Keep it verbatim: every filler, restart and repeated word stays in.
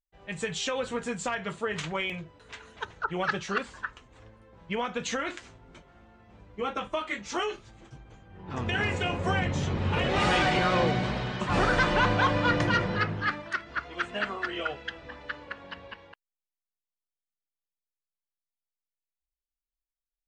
and said, show us what's inside the fridge, Wayne. You want the truth? You want the truth? You want the fucking truth? Oh, there no. is no fridge! I lied! It was never real.